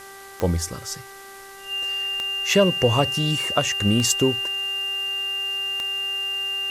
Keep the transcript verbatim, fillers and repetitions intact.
pomyslel si. Šel po hatích až k místu,